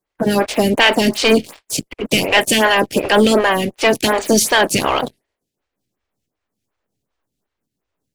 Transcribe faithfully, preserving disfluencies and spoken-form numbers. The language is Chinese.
朋友圈，大家去去点个赞啊，评个论啊，就当是社交了。